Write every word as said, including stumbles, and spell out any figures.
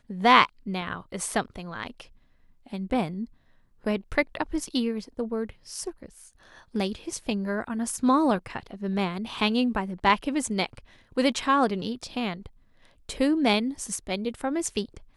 That, now, is something like. And Ben, who had pricked up his ears at the word circus, laid his finger on a smaller cut of a man hanging by the back of his neck with a child in each hand, two men suspended from his feet,